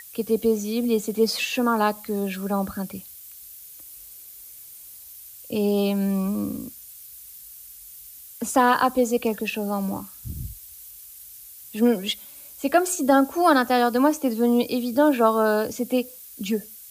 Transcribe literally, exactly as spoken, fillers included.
qui était paisible et c'était ce chemin-là que je voulais emprunter. Et hum, ça a apaisé quelque chose en moi. Je, je, c'est comme si d'un coup, à l'intérieur de moi, c'était devenu évident, genre, euh, c'était Dieu.